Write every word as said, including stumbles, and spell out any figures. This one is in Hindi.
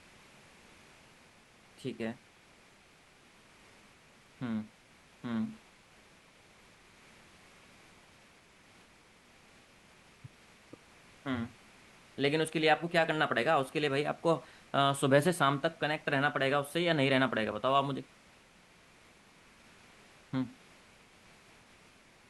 ठीक है। हम्म। हम्म। हम्म। लेकिन उसके लिए आपको क्या करना पड़ेगा? उसके लिए भाई आपको अ, सुबह से शाम तक कनेक्ट रहना पड़ेगा उससे, या नहीं रहना पड़ेगा? बताओ आप मुझे। हम्म।